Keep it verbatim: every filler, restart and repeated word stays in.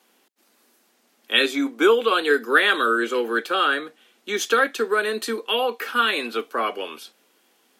As you build on your grammars over time, you start to run into all kinds of problems.